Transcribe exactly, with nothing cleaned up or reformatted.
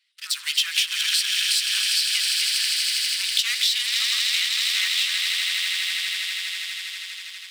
It's a rejection of accepted status. It's, it's a rejection of